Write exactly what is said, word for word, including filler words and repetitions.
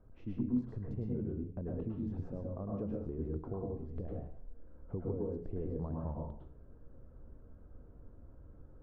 She weeps continually and accuses herself unjustly as the cause of his death. Her words pierce my heart.